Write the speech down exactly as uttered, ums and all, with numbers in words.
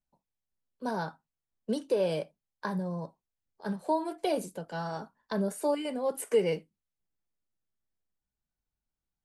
まあ、見て、あの、あの、ホームページとか、あの、そういうのを作る。